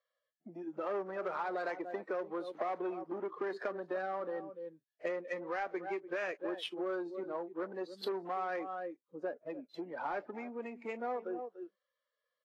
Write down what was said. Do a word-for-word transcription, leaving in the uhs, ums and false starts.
the, the only other highlight I could think of was probably Ludacris coming down and and and rapping "Get Back," which was, you know, reminiscent to my, was that maybe junior high for me when it came out? But